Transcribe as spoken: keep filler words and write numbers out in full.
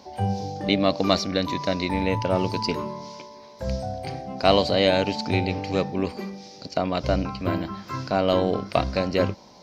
lima koma sembilan juta dinilai terlalu kecil. Kalau saya harus keliling dua puluh kecamatan gimana? Kalau Pak Ganjar